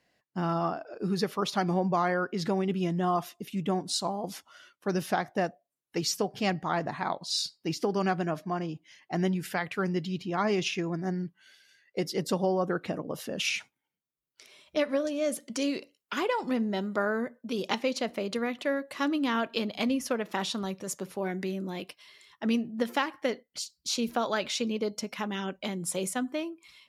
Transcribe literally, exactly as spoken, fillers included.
uh, who's a first-time home buyer is going to be enough if you don't solve for the fact that they still can't buy the house. They still don't have enough money. And then you factor in the D T I issue, and then it's it's a whole other kettle of fish. It really is. Do I don't remember the F H F A director coming out in any sort of fashion like this before and being like, I mean, the fact that she felt like she needed to come out and say something